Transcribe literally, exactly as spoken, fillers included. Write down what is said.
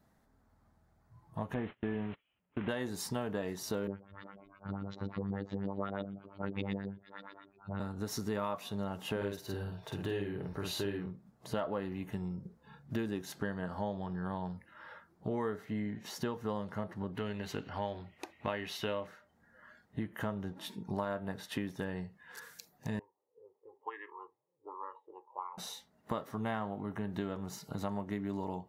Okay, so today is a snow day, so uh, this is the option that I chose to, to do and pursue. So that way you can do the experiment at home on your own. Or if you still feel uncomfortable doing this at home by yourself, you come to lab next Tuesday and complete it with the rest of the class. But for now, what we're going to do is I'm going to give you a little